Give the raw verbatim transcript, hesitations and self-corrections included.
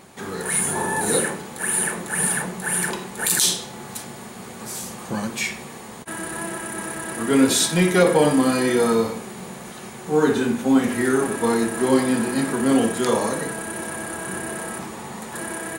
direction a bit. Crunch. We're going to sneak up on my uh, origin point here by going into incremental jog.